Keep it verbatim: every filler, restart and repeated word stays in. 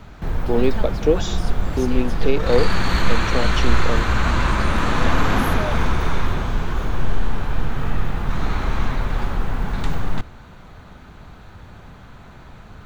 Polly Quadros, Lu Ming Teh-o, and Chua Chim-kang.